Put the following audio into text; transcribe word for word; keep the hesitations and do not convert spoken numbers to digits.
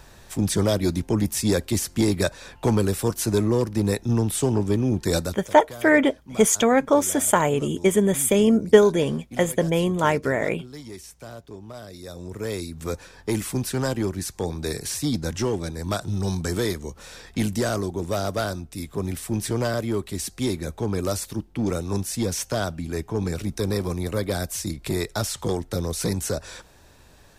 funzionario di polizia che spiega come le forze dell'ordine non sono venute ad attaccare. The Thetford Historical Society is in the same building as the main library. Lei è stato mai a un rave? E il funzionario risponde: sì, da giovane, ma non bevevo. Il dialogo va avanti con il funzionario che spiega come la struttura non sia stabile come ritenevano i ragazzi che ascoltano senza